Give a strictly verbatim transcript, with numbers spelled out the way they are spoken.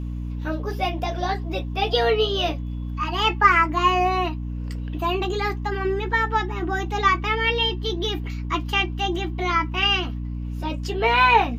हमको Santa Claus दिखते क्यों नहीं है? अरे पागल, सेंटा क्लॉज तो मम्मी पापा होते हैं, वही तो लाता है हमारे लिए गिफ्ट, अच्छे अच्छे गिफ्ट लाते हैं। सच में?